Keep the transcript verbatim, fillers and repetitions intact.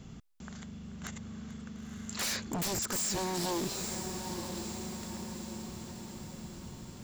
диско свиньи